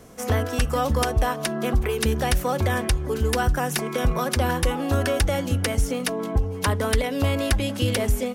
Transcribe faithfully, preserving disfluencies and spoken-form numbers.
It's like he got gutter. Them pray make I fall down. Uluwa cancel them order. Them know they tell the person. I don't let many biggie lesson.